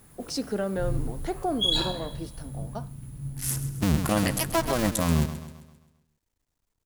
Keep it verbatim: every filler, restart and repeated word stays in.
혹시 그러면 뭐 태권도 이런 거랑 비슷한 건가? 음, 그런데 태권도는 좀